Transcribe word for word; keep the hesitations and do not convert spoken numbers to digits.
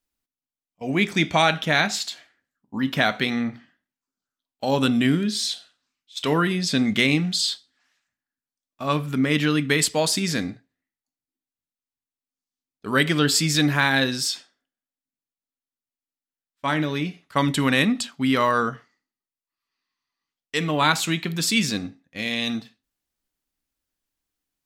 a weekly podcast recapping all the news, stories, and games of the Major League Baseball season. The regular season has finally come to an end. We are in the last week of the season, and